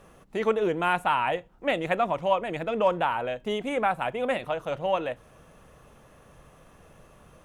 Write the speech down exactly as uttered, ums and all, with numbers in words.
ที่คนอื่นมาสายไม่เห็นมีใครต้องขอโทษไม่เห็นมีใครต้องโดนด่าเลยทีพี่มาสายพี่ก็ไม่เห็นใครขอโทษเลย